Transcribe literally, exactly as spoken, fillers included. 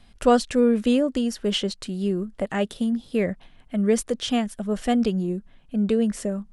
'Twas to reveal these wishes to you that I came here and risked the chance of offending you in doing so.